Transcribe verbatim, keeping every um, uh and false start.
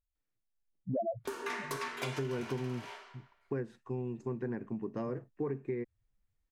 Pasa igual con, pues, con, con tener computadora, porque